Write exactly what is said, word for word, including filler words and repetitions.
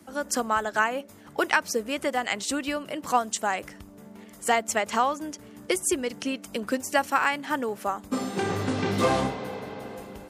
zur Malerei und absolvierte dann ein Studium in Braunschweig. Seit zweitausend ist sie Mitglied im Künstlerverein Hannover.